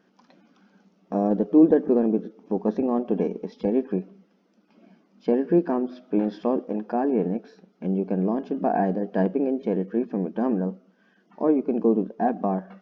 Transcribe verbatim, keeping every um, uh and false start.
Uh, the tool that we're going to be focusing on today is Cherry Tree. Cherry Tree comes pre-installed in Kali Linux, and you can launch it by either typing in Cherry Tree from your terminal, or you can go to the app bar